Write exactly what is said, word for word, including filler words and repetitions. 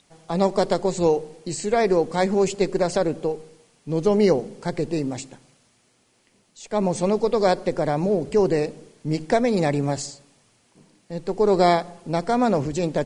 あの方こそイスラエルを解放してくださると望みをかけていました。しかもそのことがあってからもう今日でみっかめになります。ところが仲間の婦人た